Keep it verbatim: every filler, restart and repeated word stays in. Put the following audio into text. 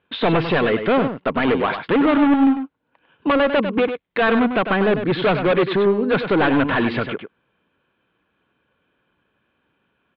समस्यालाई त तपाईले वास्तै गर्नुहुन्न। मलाई त बेकारमा तपाईलाई विश्वास गरेछु जस्तो लाग्न थालिसक्यो।